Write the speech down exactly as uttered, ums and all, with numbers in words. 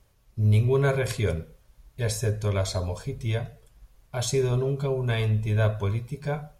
Ninguna región, excepto la Samogitia, ha sido nunca una entidad política